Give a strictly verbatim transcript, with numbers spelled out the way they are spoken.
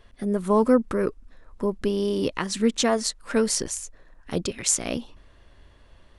and the vulgar brute will be as rich as Croesus, I dare say.